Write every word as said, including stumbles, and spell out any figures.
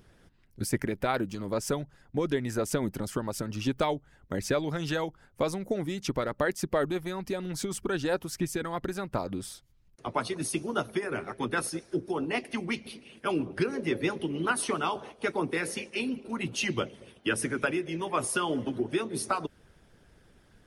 O secretário de Inovação, Modernização e Transformação Digital, Marcelo Rangel, faz um convite para participar do evento e anuncia os projetos que serão apresentados. A partir de segunda-feira acontece o Connect Week. É um grande evento nacional que acontece em Curitiba. E a Secretaria de Inovação do Governo do Estado